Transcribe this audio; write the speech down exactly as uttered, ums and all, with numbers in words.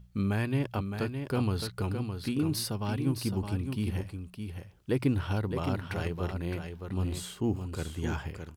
میں نے اب تک کم از کم تین سواریوں کی بکنگ کی ہے، لیکن ہر بار ڈرائیور نے منسوخ کر دیا ہے۔